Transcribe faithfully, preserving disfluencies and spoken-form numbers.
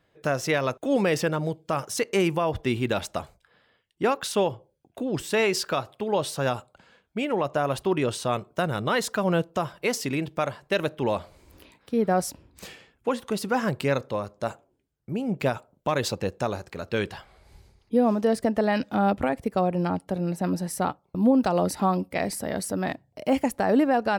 Tää siellä kuumeisena, mutta se ei vauhtia hidasta. Jakso kuusi seitsemän tulossa ja minulla täällä studiossa on tänään naiskauneutta Essi Lindberg. Tervetuloa. Kiitos. Voisitko Essi vähän kertoa, että minkä parissa teet tällä hetkellä töitä? Joo, mä työskentelen äh, projektikoordinaattorina semmoisessa mun taloushankkeessa, jossa me ehkäistään ylivelkaantumista